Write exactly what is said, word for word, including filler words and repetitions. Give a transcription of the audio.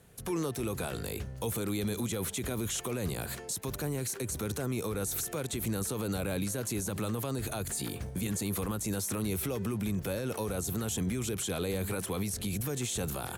Wspólnoty Lokalnej. Oferujemy udział w ciekawych szkoleniach, spotkaniach z ekspertami oraz wsparcie finansowe na realizację zaplanowanych akcji. Więcej informacji na stronie flob lublin kropka p l oraz w naszym biurze przy Alejach Racławickich dwadzieścia dwa.